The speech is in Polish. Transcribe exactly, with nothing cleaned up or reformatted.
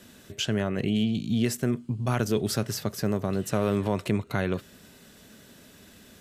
przemiany i, i jestem bardzo usatysfakcjonowany całym wątkiem Kylo.